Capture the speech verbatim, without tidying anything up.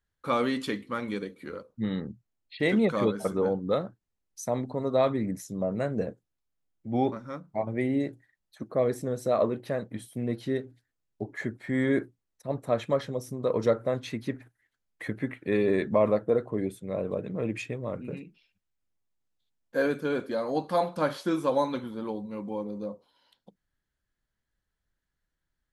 Kahveyi çekmen gerekiyor. Hmm. Şey mi Türk yapıyorlardı kahvesini. onda? Sen bu konuda daha bilgilisin benden de. Bu Aha. kahveyi, Türk kahvesini mesela alırken üstündeki o köpüğü tam taşma aşamasında ocaktan çekip köpük e, bardaklara koyuyorsun galiba, değil mi? Öyle bir şey Hı vardı. hı. Evet, evet, yani o tam taştığı zaman da güzel olmuyor bu arada.